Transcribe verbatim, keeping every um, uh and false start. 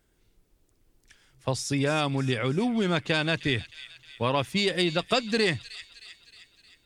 فالصيام لعلو مكانته ورفيع قدره